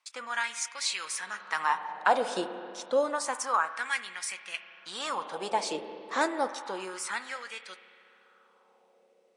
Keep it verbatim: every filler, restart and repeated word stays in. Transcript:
してもらい少し収まったが、ある日祈祷の札を頭に乗せて家を飛び出し、藩の木という山陽でと